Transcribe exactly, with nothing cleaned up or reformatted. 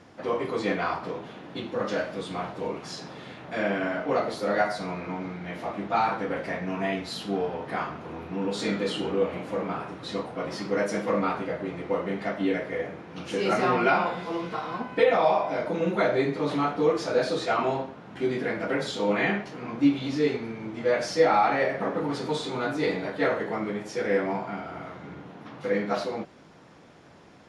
E così è nato il progetto Smart Talks. Eh, ora questo ragazzo non, non ne fa più parte perché non è il suo campo, non, non lo sente suo, lui è un informatico, si occupa di sicurezza informatica, quindi puoi ben capire che non c'entra sì, nulla. Un po' lontano. Però eh, comunque dentro Smart Talks adesso siamo più di trenta persone, divise in diverse aree, è proprio come se fossimo un'azienda. È chiaro che quando inizieremo eh, trenta sono